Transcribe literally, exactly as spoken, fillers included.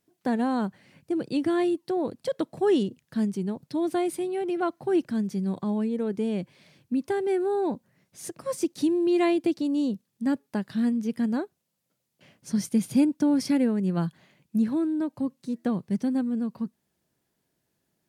たらでも意外とちょっと濃い感じの、東西線よりは濃い感じの青色で、見た目も少し近未来的になった感じかな。そして先頭車両には日本の国旗とベトナムの国旗